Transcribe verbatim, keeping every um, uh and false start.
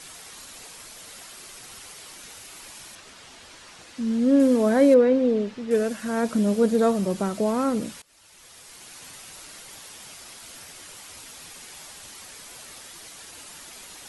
嗯，我还以为你是觉得他可能会知道很多八卦呢。